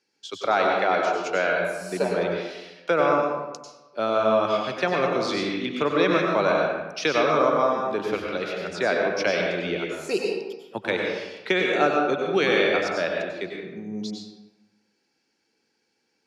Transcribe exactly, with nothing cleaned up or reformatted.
sottrae il calcio, cioè dei numeri. Però uh, mettiamola così, il problema qual è? C'era la roba del fair play finanziario, cioè in teoria. Sì. Ok, che ha due aspetti che